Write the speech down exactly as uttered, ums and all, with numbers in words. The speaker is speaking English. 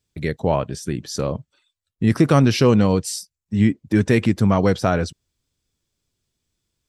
get quality sleep. So you click on the show notes, you it'll take you to my website as well.